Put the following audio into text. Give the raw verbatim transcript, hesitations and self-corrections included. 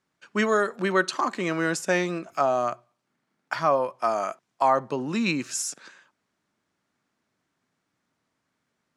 We were we were talking and we were saying uh, how uh, our beliefs